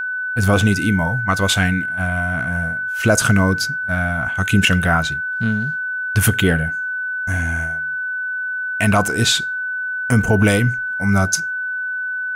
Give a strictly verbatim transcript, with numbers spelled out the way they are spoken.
Het was niet Imo, maar het was zijn uh, flatgenoot uh, Hakim Shangazi. Mm. De verkeerde. Uh, en dat is een probleem, omdat